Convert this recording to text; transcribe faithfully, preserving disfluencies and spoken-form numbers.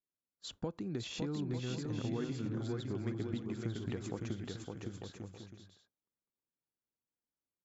Spotting the shield winners and avoiding the losers will make a big difference to their fortunes.